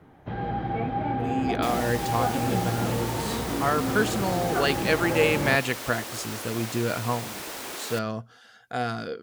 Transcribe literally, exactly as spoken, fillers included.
We are talking about our personal, like, everyday magic practices that we do at home. So, uh,